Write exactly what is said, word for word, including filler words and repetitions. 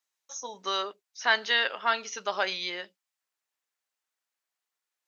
Nasıldı? Sence hangisi daha iyi?